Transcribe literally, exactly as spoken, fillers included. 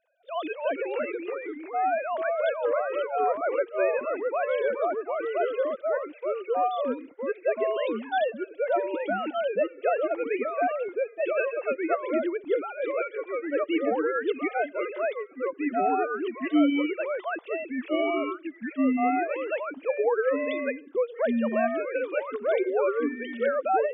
Secondly,